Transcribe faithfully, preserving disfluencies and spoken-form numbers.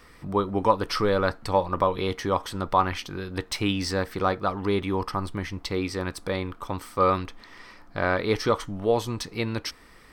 we, we got the trailer talking about Atriox and the Banished, the, the teaser, if you like, that radio transmission teaser, and it's been confirmed. Uh, Atriox wasn't in the... Tra-